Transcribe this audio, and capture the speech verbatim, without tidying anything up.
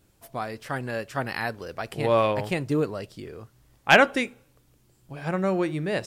by trying to trying to ad lib. I can't. Whoa. I can't do it like you. I don't think. I don't know what you missed.